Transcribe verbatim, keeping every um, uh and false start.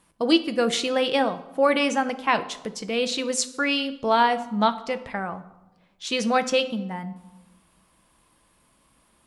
A week ago she lay ill, four days on the couch, but today she was free, blithe, mocked at peril. She is more taking then.